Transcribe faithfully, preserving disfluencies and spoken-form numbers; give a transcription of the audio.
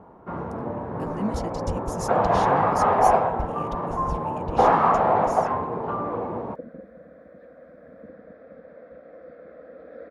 A limited Texas edition has also appeared with three additional tracks.